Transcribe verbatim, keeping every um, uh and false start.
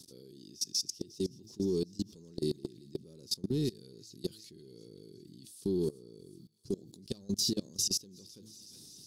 Euh, c'est, c'est ce qui a été beaucoup euh, dit pendant les, les, les débats à l'Assemblée, euh, c'est-à-dire qu'il euh, faut, euh, pour garantir un système de retraite